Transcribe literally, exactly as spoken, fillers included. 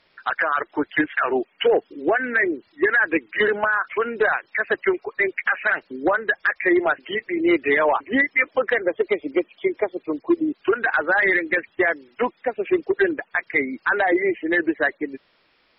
akan harkokin tsaro. To wannan yana da girma tunda kasafin kuɗin ƙasan wanda aka yi masu gibi ne da yawa. Giɓiɓɓukan da suka shiga cikin kasafin kuɗi tunda a zahirin gaskiya duk kasafin kuɗin da aka yi ana yin shi ne bisa